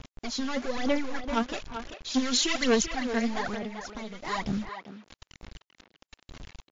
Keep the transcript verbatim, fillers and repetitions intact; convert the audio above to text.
And she had the letter in her pocket. She was sure there was comfort in that letter in spite of Adam.